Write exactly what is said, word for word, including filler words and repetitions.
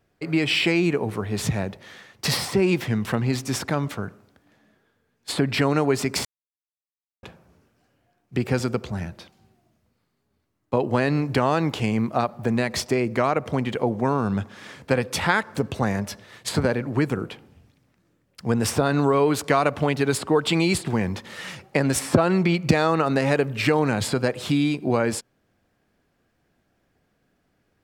might be a shade over his head to save him from his discomfort. So Jonah was excited because of the plant. But when dawn came up the next day, God appointed a worm that attacked the plant so that it withered. When the sun rose, God appointed a scorching east wind, and the sun beat down on the head of Jonah so that he was